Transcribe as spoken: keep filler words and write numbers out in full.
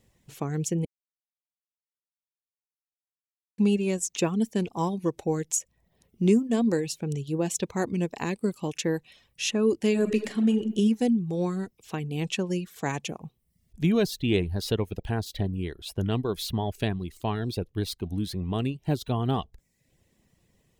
farms in the media's Jonathan Ahl reports, new numbers from the U S Department of Agriculture show they are becoming even more financially fragile. The U S D A has said over the past ten years, the number of small family farms at risk of losing money has gone up.